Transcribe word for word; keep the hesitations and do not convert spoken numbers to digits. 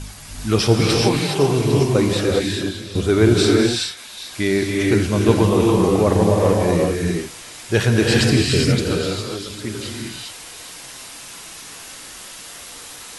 Los obispos de todos los países, los deberes que usted les mandó cuando les convocó a Roma para que dejen de existir.